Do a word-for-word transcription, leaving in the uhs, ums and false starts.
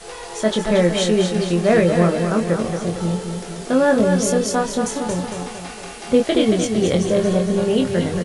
Such a pair of shoes must be very warm and comfortable, said he. The leather is so soft and supple. They fitted his feet as though they had been made for him.